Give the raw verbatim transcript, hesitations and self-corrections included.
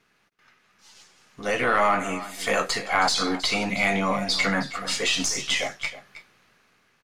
Later on he failed to pass a routine annual instrument proficiency check.